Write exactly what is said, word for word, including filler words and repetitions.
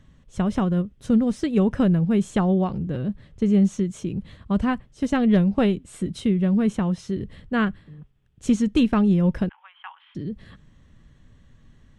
小小的村落是有可能会消亡的这件事情哦，它就像人会死去，人会消失，那其实地方也有可能会消失。